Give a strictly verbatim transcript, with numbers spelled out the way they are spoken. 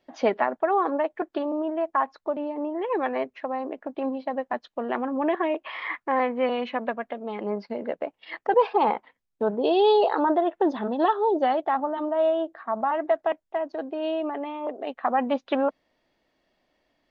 আছে, তারপরেও আমরা একটু টিম মিলে কাজ করিয়ে নিলে, মানে সবাই একটু টিম হিসাবে কাজ করলে আমার মনে হয় আহ, যে সব ব্যাপারটা ম্যানেজ হয়ে যাবে। তবে হ্যাঁ, যদি আমাদের একটু ঝামেলা হয়ে যায় তাহলে আমরা এই খাবার ব্যাপারটা যদি, মানে এই খাবার ডিস্ট্রিবিউট